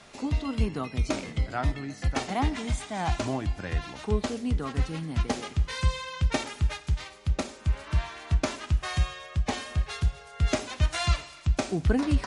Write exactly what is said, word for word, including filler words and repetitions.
Kulturni događaj. Rang lista. Rang lista. Moj predlog. Kulturni događaj nedelje. U prvih